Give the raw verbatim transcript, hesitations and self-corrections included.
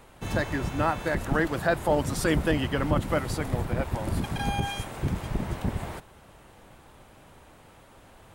Tech is not that great with headphones. The same thing, you get a much better signal with the headphones.